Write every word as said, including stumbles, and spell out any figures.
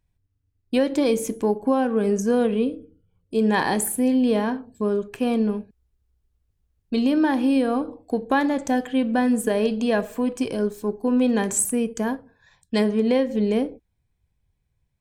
Yote isipokuwa Rwenzori ina asili ya volkeno. Milima hiyo kupanda takriban zaidi ya futi elfu kumi na sita na vile vile